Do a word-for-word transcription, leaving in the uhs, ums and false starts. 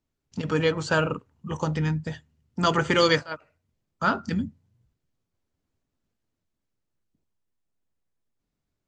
y podría cruzar los continentes. No, prefiero viajar. ¿Ah? Dime.